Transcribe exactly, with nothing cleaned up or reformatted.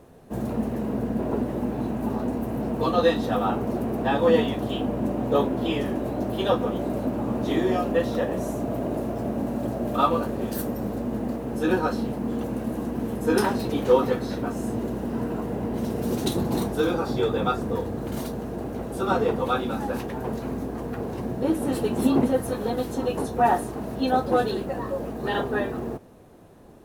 この電車は名古屋行き特急きのとりじゅうよん列車です。まもなく鶴橋鶴橋に到着します。鶴橋を出ますと津まで止まりません。 This is the Kintetsu Limited Express, Hinotori, number